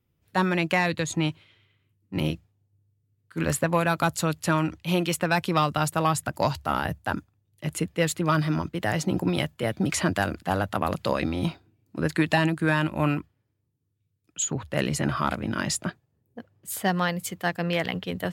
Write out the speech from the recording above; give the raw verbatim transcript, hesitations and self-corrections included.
tämmöinen käytös, niin, niin kyllä sitä voidaan katsoa, että se on henkistä väkivaltaa sitä lasta kohtaa, että, että sitten tietysti vanhemman pitäisi niin kuin miettiä, että miksi hän tällä, tällä tavalla toimii. Mutta kyllä tämä nykyään on suhteellisen harvinaista. Sä mainitsit aika